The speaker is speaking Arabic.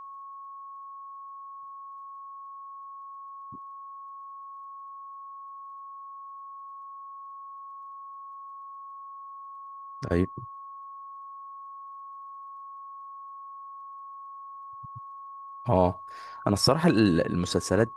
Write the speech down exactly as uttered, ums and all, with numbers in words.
ايوه. اه، انا الصراحه ال- المسلسلات